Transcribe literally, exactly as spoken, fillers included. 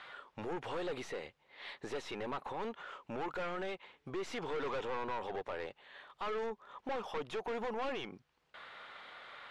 মোৰ ভয় লাগিছে যে সিনেমাখন মোৰ কাৰণে বেছি ভয় লগা ধৰণৰ হ'ব পাৰে আৰু মই সহ্য কৰিব নোৱাৰিম